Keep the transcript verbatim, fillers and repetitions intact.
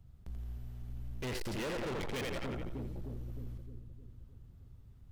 Estudiado por mi cuenta.